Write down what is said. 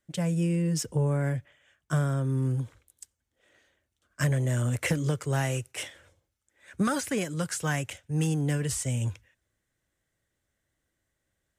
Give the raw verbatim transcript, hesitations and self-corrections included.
use, or um, I don't know, it could look like, mostly it looks like me noticing